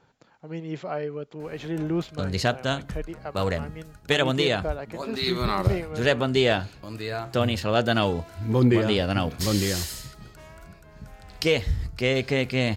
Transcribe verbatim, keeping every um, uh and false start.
I mean, if I were to actually lose my, el dissabte my credit, veurem. I mean, Pere, bon dia. Bon dia, bona hora. Josep, bon dia. Bon dia. Toni, saludat de nou. Bon dia. Bon dia, de nou. Bon dia. Què? Què, què, què?